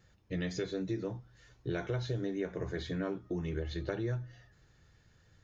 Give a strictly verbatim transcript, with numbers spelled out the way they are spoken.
En este sentido, la clase media profesional universitaria